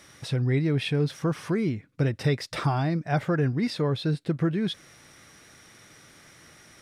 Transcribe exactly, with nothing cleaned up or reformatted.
and radio shows for free, but it takes time, effort, and resources to produce.